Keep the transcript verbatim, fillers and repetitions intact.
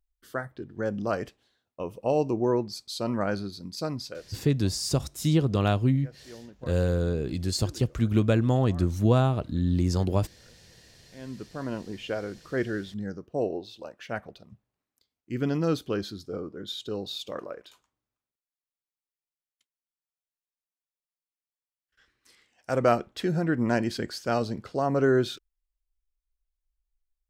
refracted red light of all the world's sunrises and sunsets. Le fait de sortir dans la rue euh, et de sortir plus globalement et de voir les endroits and the permanently shadowed craters near the poles like Shackleton. Even in those places though, there's still starlight. At about two hundred ninety-six thousand kilometers,